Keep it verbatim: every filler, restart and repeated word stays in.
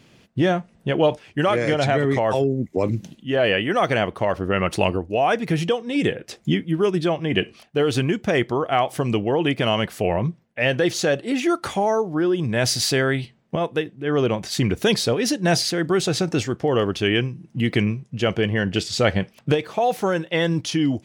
Yeah. Yeah. Well, you're not yeah, going to have a car. Old one. Yeah. Yeah. You're not going to have a car for very much longer. Why? Because you don't need it. You you really don't need it. There is a new paper out from the World Economic Forum, and they've said, is your car really necessary? Well, they, they really don't seem to think so. Is it necessary? Bruce, I sent this report over to you, and you can jump in here in just a second. They call for an end to